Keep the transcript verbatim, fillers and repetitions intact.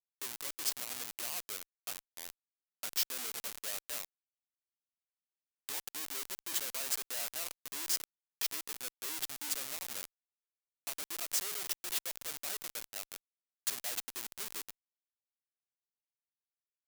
in Gottes Namen Jahwe anstelle von der Herr. Dort, wo wir üblicherweise der Herr lesen, steht in Hebräischen dieser Name. Aber die Erzählung spricht doch von weiteren Herren, zum Beispiel dem König.